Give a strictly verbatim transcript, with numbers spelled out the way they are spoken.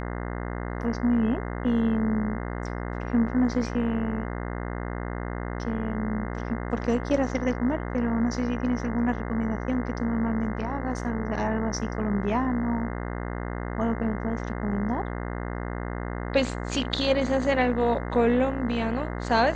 Pues muy bien. Y, por ejemplo, no sé si... Que, porque, porque hoy quiero hacer de comer, pero no sé si tienes alguna recomendación que tú normalmente hagas, algo, algo así colombiano, o algo que me puedes recomendar. Pues si quieres hacer algo colombiano, ¿sabes?